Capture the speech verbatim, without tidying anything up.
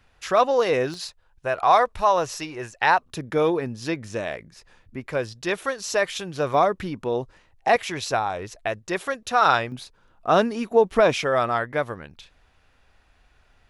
Trouble is that our policy is apt to go in zigzags because different sections of our people exercise at different times unequal pressure on our government.